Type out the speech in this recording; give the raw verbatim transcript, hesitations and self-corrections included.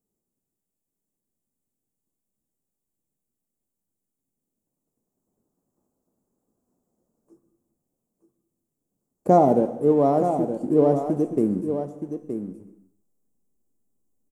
Cara, eu acho que, eu acho que depende. Eu acho que depende.